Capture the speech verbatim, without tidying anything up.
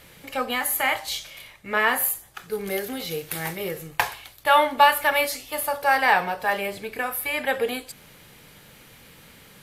Que alguém acerte, mas do mesmo jeito, não é mesmo? Então, basicamente, o que essa toalha é? Uma toalhinha de microfibra, bonita.